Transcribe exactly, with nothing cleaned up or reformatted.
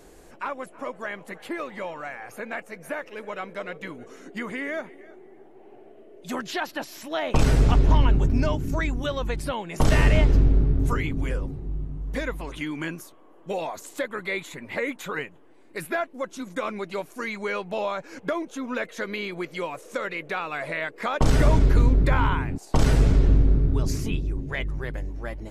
I was programmed to kill your ass, and that's exactly what I'm gonna do. You hear? You're just a slave! A pawn with no free will of its own, is that it? Free will? Pitiful humans. War, segregation, hatred. Is that what you've done with your free will, boy? Don't you lecture me with your thirty dollar haircut. Goku dies! We'll see, you red ribbon redneck.